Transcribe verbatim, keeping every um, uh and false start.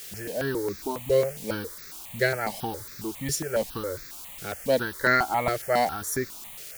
dzi eye wòtoa gbɔ le Ghana xɔ ɖokui si le ƒe akpe ɖeka alafa asi